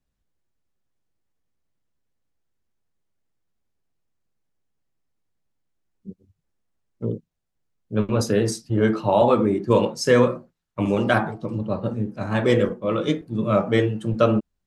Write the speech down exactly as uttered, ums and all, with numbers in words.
Ừ. Nếu mà sẽ thì hơi khó, bởi vì thường sale ấy, mà muốn đạt được một thỏa thuận thì cả hai bên đều có lợi ích, ví dụ là bên trung tâm